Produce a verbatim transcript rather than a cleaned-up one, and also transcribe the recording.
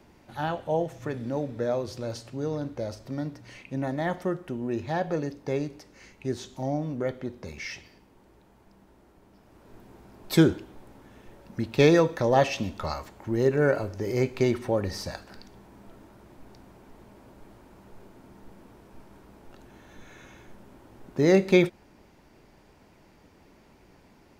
Alfred Nobel's last will and testament in an effort to rehabilitate his own reputation. Two. Mikhail Kalashnikov, creator of the A K forty-seven. The A K